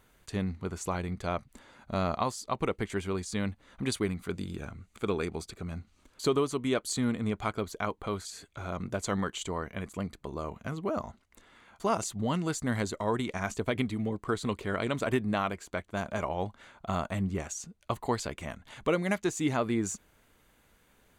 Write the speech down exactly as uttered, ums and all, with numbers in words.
tin with a sliding top. Uh, I'll I'll put up pictures really soon. I'm just waiting for the um, for the labels to come in. So those will be up soon in the Apocalypse Outpost. Um, that's our merch store, and it's linked below as well. Plus, one listener has already asked if I can do more personal care items. I did not expect that at all. Uh, and yes, of course I can. But I'm going to have to see how these